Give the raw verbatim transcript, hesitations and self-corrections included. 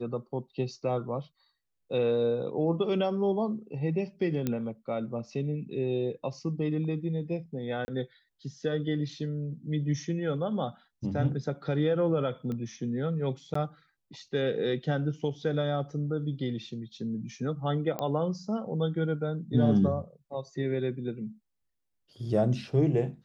ya da podcastler var. Ee, Orada önemli olan hedef belirlemek galiba. Senin e, asıl belirlediğin hedef ne? Yani kişisel gelişim mi düşünüyorsun ama Hı sen hı. mesela kariyer olarak mı düşünüyorsun yoksa işte e, kendi sosyal hayatında bir gelişim için mi düşünüyorsun? Hangi alansa ona göre ben biraz Hmm. daha tavsiye verebilirim. Yani şöyle